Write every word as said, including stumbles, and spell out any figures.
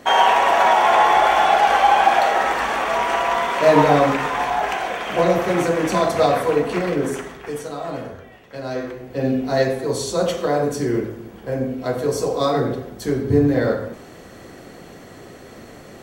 And um, one of the things that we talked about before you came is it's an honor, and I and I feel such gratitude, and I feel so honored to have been there.